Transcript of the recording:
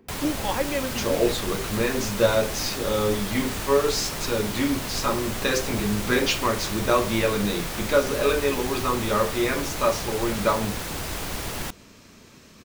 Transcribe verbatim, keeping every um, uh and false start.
Also recommends that uh, you first uh, do some testing and benchmarks without the L N A, because the L N A lowers down the R P M, starts lowering down